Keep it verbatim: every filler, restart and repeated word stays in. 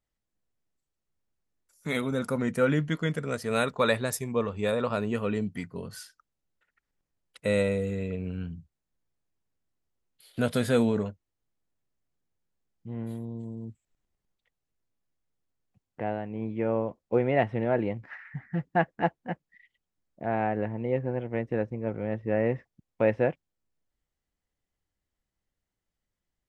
Según el Comité Olímpico Internacional, ¿cuál es la simbología de los anillos olímpicos? Eh, no estoy seguro. Mm, cada anillo. Uy, mira, se unió alguien. Ah, los anillos hacen referencia a las cinco primeras ciudades. ¿Puede ser?